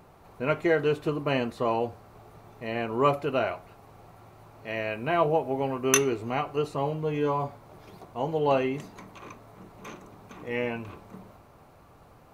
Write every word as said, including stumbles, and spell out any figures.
Then I carried this to the bandsaw and roughed it out. And now what we're going to do is mount this on the uh, on the lathe, and